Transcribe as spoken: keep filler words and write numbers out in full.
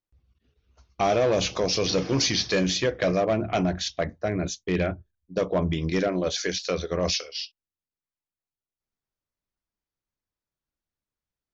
Ara les coses de consistència quedaven en expectant espera de quan vingueren les festes grosses.